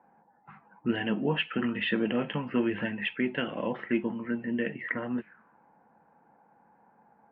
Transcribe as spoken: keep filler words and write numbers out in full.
Seine ursprüngliche Bedeutung sowie seine spätere Auslegung sind in der Islam